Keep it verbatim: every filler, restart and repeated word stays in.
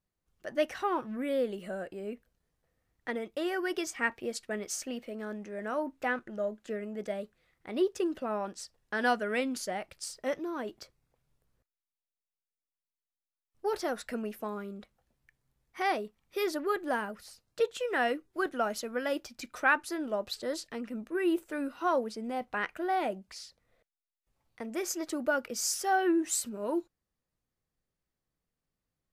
but they can't really hurt you. And an earwig is happiest when it's sleeping under an old damp log during the day and eating plants and other insects at night. What else can we find? Hey, here's a woodlouse. Did you know woodlice are related to crabs and lobsters and can breathe through holes in their back legs? And this little bug is so small.